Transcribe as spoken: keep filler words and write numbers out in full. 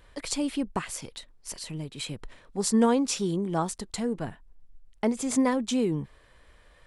Octavia Bassett, says her ladyship, was nineteen last October, and it is now June.